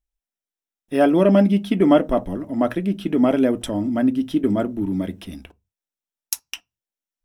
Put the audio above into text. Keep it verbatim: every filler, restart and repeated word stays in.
E alwora man gi kido mar purple omakre gi kido mar lew tong' man gi kido mar buru mar kendo.